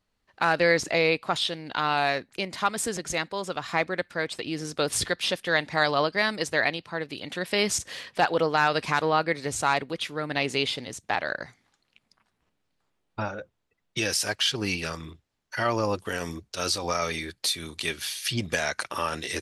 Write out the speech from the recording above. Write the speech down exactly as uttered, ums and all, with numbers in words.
Uh, there's a question uh, in Thomas's examples of a hybrid approach that uses both script shifter and parallelogram. Is there any part of the interface that would allow the cataloger to decide which romanization is better? Uh, yes, actually, um, parallelogram does allow you to give feedback on its